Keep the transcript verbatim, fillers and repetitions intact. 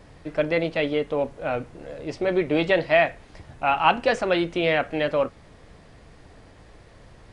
कर देनी चाहिए। तो इसमें भी डिवीजन है, आप क्या समझती हैं अपने तौर?